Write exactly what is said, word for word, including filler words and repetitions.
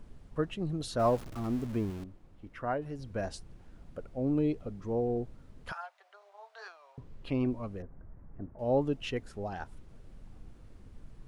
Perching himself on the beam, he tried his best, but only a droll cock-a-doodle-doo came of it, and all the chicks laughed.